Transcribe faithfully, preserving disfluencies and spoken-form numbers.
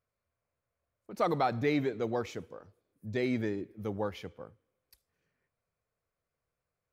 We'll talk about David the worshiper. David the worshiper.